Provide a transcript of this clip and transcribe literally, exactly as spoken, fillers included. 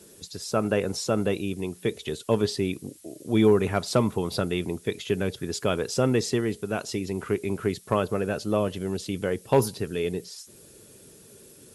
to Sunday and Sunday evening fixtures. Obviously, we already have some form of Sunday evening fixture, notably the Sky Bet Sunday series, but that sees incre- increased prize money. That's largely been received very positively, and it's